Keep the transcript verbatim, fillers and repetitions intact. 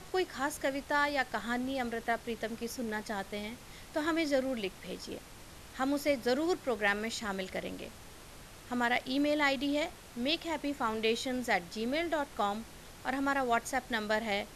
कोई ख़ास कविता या कहानी अमृता प्रीतम की सुनना चाहते हैं तो हमें ज़रूर लिख भेजिए, हम उसे ज़रूर प्रोग्राम में शामिल करेंगे। हमारा ईमेल आईडी है मेक हैप्पी फाउंडेशंस एट जी मेल डॉट कॉम और हमारा व्हाट्सएप नंबर है